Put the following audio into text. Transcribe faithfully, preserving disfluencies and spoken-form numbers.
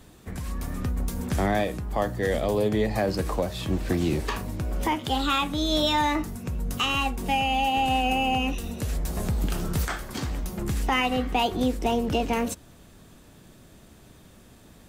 All right, Parker, Olivia has a question for you. Parker, have you ever farted but you blamed it on